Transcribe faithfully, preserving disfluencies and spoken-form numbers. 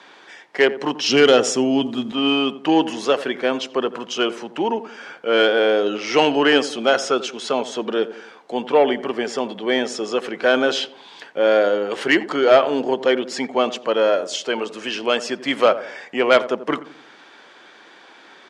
Quer proteger a saúde de todos os africanos para proteger o futuro. Uh, João Lourenço, nessa discussão sobre controle e prevenção de doenças africanas, uh, referiu que há um roteiro de cinco anos para sistemas de vigilância ativa e alerta precoce